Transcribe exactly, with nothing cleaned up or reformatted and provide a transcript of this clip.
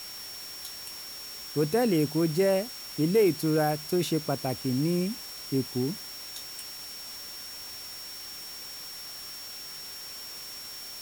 Hòtẹ́ẹ̀lì Èkó jẹ́ ilé ìtura tó ṣe pàtàkì ní Èkó.